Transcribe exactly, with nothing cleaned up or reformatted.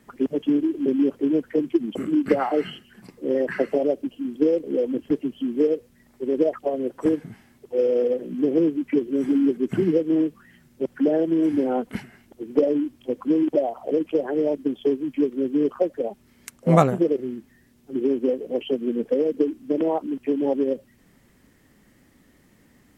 قيمته لم يقيمت كنتي داعش خسارات كيزار ومسافة كيزار وذا إخوان يكون لهذه كزمانية بطولها وبلانه ازاي تكملها عليك هني عبد السعودي كزمانية خلقها بله الجزء رشد من الفوائد بناء من جمال